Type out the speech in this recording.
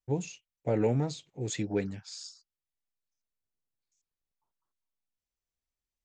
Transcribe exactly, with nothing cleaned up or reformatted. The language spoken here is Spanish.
¿Vos, palomas o cigüeñas?